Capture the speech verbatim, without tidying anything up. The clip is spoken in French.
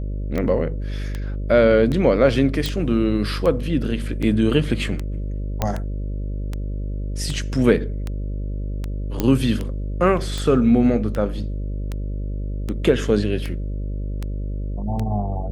Ah bah ouais. Euh, dis-moi, là j'ai une question de choix de vie et de, réfl- et de réflexion. Ouais. Si tu pouvais revivre un seul moment de ta vie, lequel choisirais-tu? Ah.